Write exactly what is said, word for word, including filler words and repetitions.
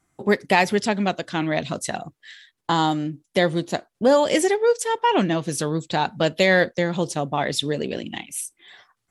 we're, guys, we're talking about the Conrad Hotel. Um, their rooftop. Well, is it a rooftop? I don't know if it's a rooftop, but their their hotel bar is really, really nice.